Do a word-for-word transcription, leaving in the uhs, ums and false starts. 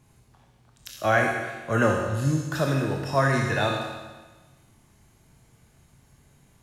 All right? Or no, you come into a party that I'm